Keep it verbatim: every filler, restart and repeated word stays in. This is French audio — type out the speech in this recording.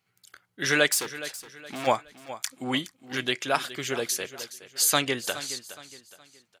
Je l'accepte. Moi, oui, je déclare que je l'accepte. Saint Gueltas.